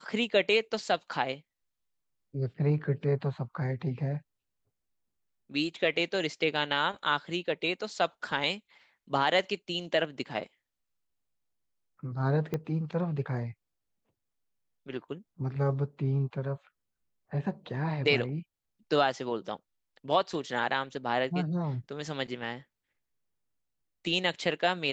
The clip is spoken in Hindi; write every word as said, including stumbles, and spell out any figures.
आखिरी कटे तो सब खाए, आखिरी कटे तो सब खाए, ठीक है। बीच कटे तो रिश्ते का नाम, आखिरी कटे तो सब खाएं, भारत के तीन तरफ दिखाए। भारत के तीन तरफ दिखाए, बिल्कुल। मतलब तीन तरफ, ऐसा क्या है दे लो, भाई? दोबारा से बोलता हूँ, बहुत सोचना, आराम से, भारत हाँ के, हाँ। तुम्हें समझ में आए। तीन अक्षर का